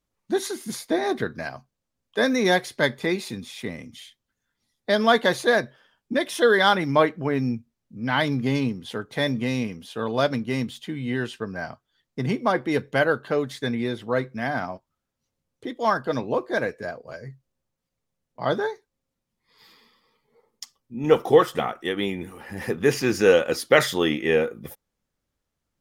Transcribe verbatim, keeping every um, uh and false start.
This is the standard now. Then the expectations change. And like I said, Nick Sirianni might win nine games or ten games or eleven games two years from now. And he might be a better coach than he is right now. People aren't going to look at it that way. Are they? No, of course not. I mean, this is a, especially uh,